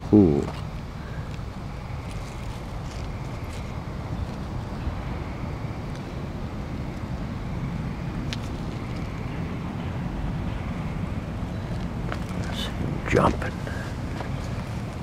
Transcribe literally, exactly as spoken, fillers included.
Ooh. Jumping.